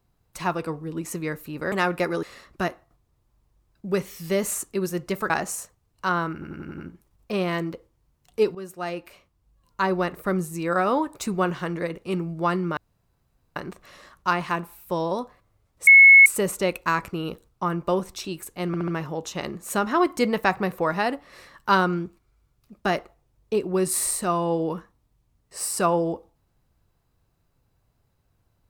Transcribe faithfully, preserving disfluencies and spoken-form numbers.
to have like a really severe fever, and I would get really, but with this, it was a different us. Um, and it was like, I went from zero to one hundred in one month. I had full cystic acne on both cheeks and my whole chin. Somehow it didn't affect my forehead. Um, but it was so, so